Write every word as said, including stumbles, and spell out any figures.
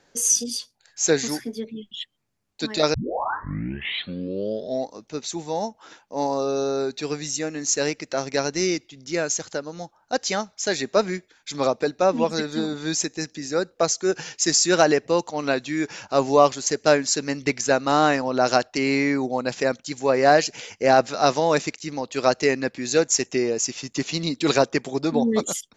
Si, Ça on se joue. redirige. Tu Ouais. t'arrêtes. On- on- peu- souvent, on, euh, tu revisionnes une série que tu as regardée et tu te dis à un certain moment, ah tiens, ça j'ai pas vu. Je me rappelle pas avoir vu, Exactement. vu cet épisode parce que c'est sûr à l'époque on a dû avoir, je sais pas, une semaine d'examen et on l'a raté ou on a fait un petit voyage et av- avant effectivement tu ratais un épisode, c'était c'était fini, tu le ratais pour de bon. Ouais.